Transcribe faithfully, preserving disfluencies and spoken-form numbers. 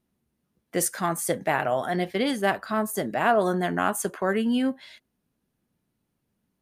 this constant battle. And if it is that constant battle and they're not supporting you,